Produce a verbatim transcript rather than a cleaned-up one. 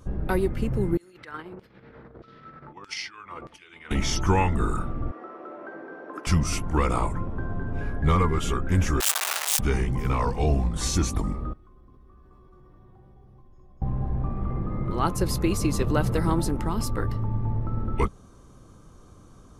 Are your people really dying? We're sure not getting any stronger. We're too spread out. None of us are interested in staying in our own system. Lots of species have left their homes and prospered.